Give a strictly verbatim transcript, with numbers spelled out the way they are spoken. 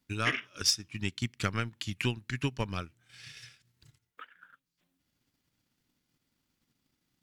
là, c'est une équipe quand même qui tourne plutôt pas mal.